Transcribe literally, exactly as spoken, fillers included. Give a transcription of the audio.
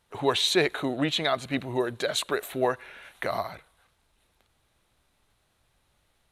who are sick, who are reaching out to people who are desperate for God.